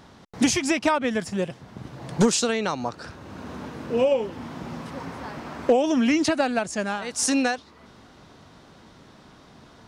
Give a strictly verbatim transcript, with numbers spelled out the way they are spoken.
Düşük zeka belirtileri. Burçlara inanmak. Oo. Oğlum linç ederler seni ha. Etsinler.